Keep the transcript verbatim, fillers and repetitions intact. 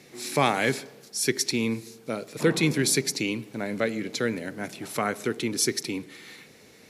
five, sixteen, uh, thirteen through sixteen, and I invite you to turn there, Matthew five, thirteen to sixteen.